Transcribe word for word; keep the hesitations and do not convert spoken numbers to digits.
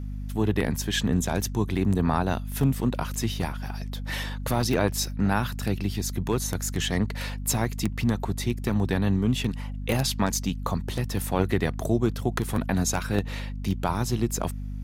wurde der inzwischen in Salzburg lebende Maler fünfundachtzig Jahre alt. Quasi als nachträgliches Geburtstagsgeschenk zeigt die Pinakothek der Modernen München erstmals die komplette Folge der Probedrucke von einer Sache, die Baselitz auf